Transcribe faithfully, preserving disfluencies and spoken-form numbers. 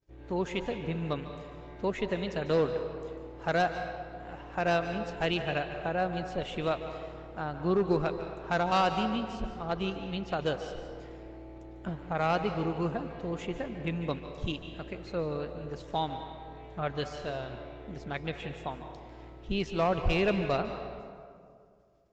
Toshita bimbam. Toshita means adored. Hara, Hara means Harihara. Hara means uh, Shiva. Uh, Guru Guha. Haradi means Adi means others. Uh, Haradi Guru Guha Toshita bimbam. He. Okay, so in this form or this uh, this magnificent form, he is Lord Heramba.